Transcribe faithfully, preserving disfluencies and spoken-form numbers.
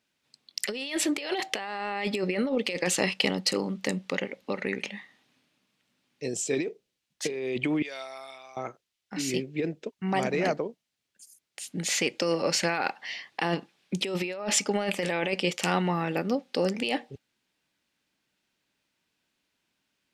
Hoy en Santiago no está lloviendo porque acá sabes que anoche hubo un temporal horrible. ¿En serio? Eh, lluvia y Así, viento, mal, marea, mal. todo. Sí, todo. O sea, ah, llovió así como desde la hora que estábamos hablando, todo el día.